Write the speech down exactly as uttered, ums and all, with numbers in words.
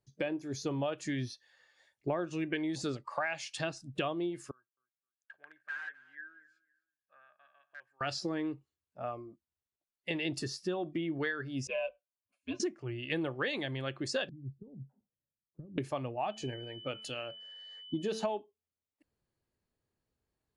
been through so much, who's largely been used as a crash test dummy for twenty-five years uh, of wrestling, um, and, and to still be where he's at physically in the ring. I mean, like we said, he's still probably fun to watch and everything, but uh, you just hope